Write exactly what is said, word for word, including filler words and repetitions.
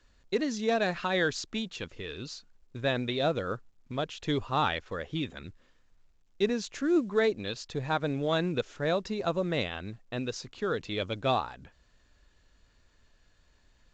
It is yet a higher speech of his than the other, much too high for a heathen. It is true greatness to have in one the frailty of a man and the security of a God.